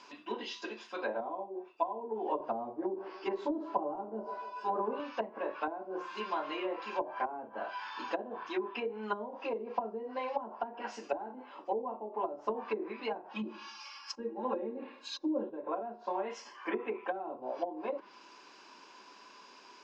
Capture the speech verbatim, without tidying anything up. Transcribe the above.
do Distrito Federal, Paulo Otávio, que suas palavras foram interpretadas de maneira equivocada e garantiu que não queria fazer nenhum ataque à cidade ou à população que vive aqui. Segundo ele, suas declarações criticavam o momento